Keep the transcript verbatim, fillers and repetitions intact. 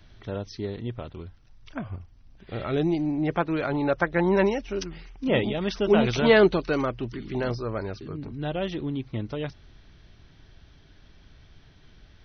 deklaracje nie padły. Aha. Ale nie, nie padły ani na tak, ani na nie? Czy nie, ja myślę tak, że... Uniknięto tematu finansowania sportu. Na razie uniknięto. Ja